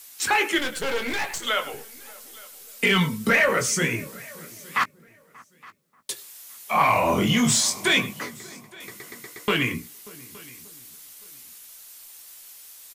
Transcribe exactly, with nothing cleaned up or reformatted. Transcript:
Taking it to the next level. Embarrassing. Oh, you stink.